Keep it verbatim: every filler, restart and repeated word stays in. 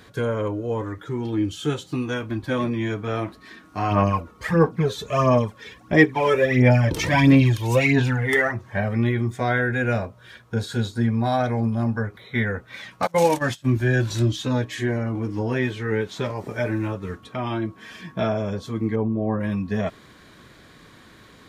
The water cooling system that I've been telling you about. Uh, purpose of, I bought a uh, Chinese laser here. Haven't even fired it up. This is the model number here. I'll go over some vids and such uh, with the laser itself at another time, uh, so we can go more in depth.